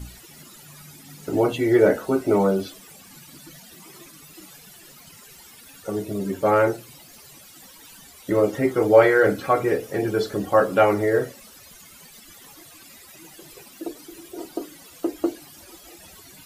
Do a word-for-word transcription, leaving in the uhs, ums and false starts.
And once you hear that click noise, everything will be fine. You want to take the wire and tuck it into this compartment down here.